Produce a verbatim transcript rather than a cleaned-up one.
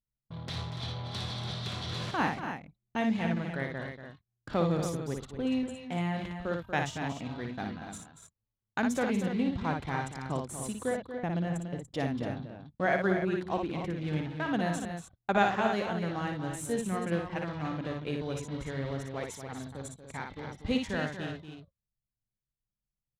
Hi, I'm Hannah McGregor, co-host of Witch Please and professional angry feminist. I'm starting a new podcast called Secret Feminist Agenda, where every week I'll be interviewing feminists about how they undermine the cisnormative, heteronormative, ableist, materialist, white supremacist, capitalist patriarchy